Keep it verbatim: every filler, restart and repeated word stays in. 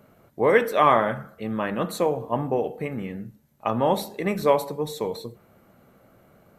Words are, in my not-so-humble opinion, a most inexhaustible source of